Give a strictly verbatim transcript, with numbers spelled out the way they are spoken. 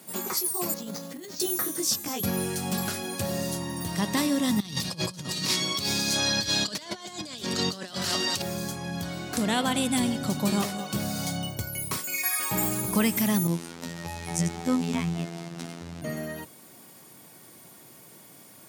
福祉法人風神福祉会。偏らない心、こだわらない心、とらわれない心。これからもずっと未来へ。